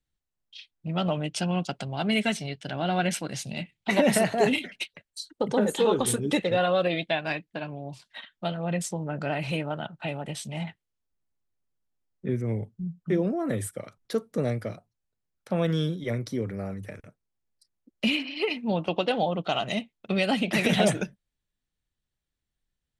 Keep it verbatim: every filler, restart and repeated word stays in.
今のめっちゃおもろかった。もうアメリカ人に言ったら笑われそうですね。タバコ吸ってる。外でタバコ吸ってて柄悪いみたいな言ったらもう笑われそうなぐらい平和な会話ですね。え、でも、え、思わないですか？ちょっとなんか、たまにヤンキーおるな、みたいな。えーもうどこでもおるからね。梅田に限らず。